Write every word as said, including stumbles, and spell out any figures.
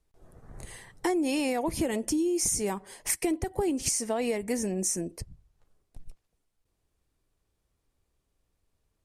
Aniɣ ukrent-iyi yessi, fkant akk ayen kesbeɣ i yirgazen-nsent.